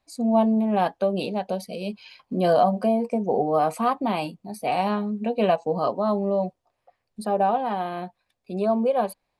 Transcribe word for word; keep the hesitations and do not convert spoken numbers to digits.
xung quanh, nên là tôi nghĩ là tôi sẽ nhờ ông cái cái vụ ờ, phát này, nó sẽ rất là phù hợp với ông luôn. Sau đó là thì như ông biết là